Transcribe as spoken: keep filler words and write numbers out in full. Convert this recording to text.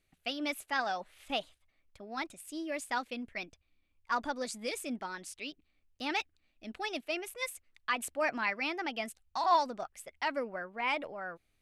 famous fellow, faith, to want to see yourself in print. I'll publish this in Bond Street. Damn it, in point of famousness, I'd sport my random against all the books that ever were read or